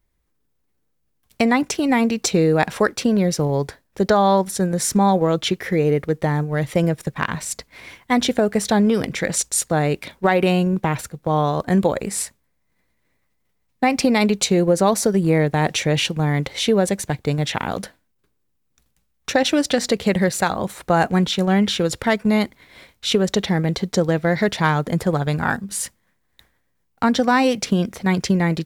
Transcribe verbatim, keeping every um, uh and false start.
In nineteen ninety-two, at fourteen years old, the dolls and the small world she created with them were a thing of the past, and she focused on new interests like writing, basketball, and boys. nineteen ninety-two was also the year that Trish learned she was expecting a child. Trish was just a kid herself, but when she learned she was pregnant, she was determined to deliver her child into loving arms. On July eighteenth, nineteen ninety-two,